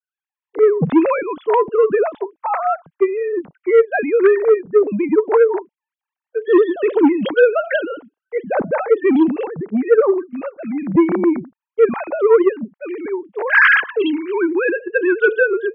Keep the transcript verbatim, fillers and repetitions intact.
El bueno nosotros de la parte que salió de un videojuego. Desde que inició la guerra, está ese mismo. Y de la última también vi el Mandalorian, también me gustó. Y muy buena, también